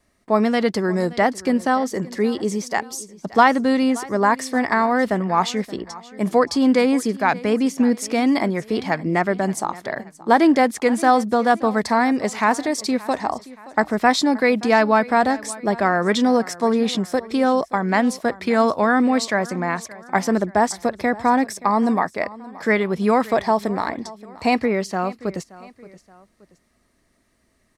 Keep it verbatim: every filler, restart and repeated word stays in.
Formulated to remove dead skin cells in three easy steps. Apply the booties, relax for an hour, then wash your feet. In fourteen days, you've got baby smooth skin and your feet have never been softer. Letting dead skin cells build up over time is hazardous to your foot health. Our professional-grade D I Y products, like our original exfoliation foot peel, our men's foot peel, or our moisturizing mask, are some of the best foot care products on the market, created with your foot health in mind. Pamper yourself with a